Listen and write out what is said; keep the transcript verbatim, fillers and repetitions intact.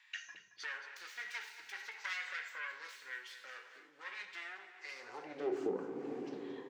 So just, just, just to clarify for our listeners, uh, what do you do and what do you do it for?